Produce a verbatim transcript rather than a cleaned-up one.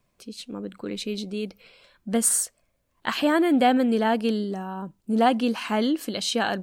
تيش ما بتقولي شيء جديد، بس أحيانا دائما نلاقي نلاقي الحل في الأشياء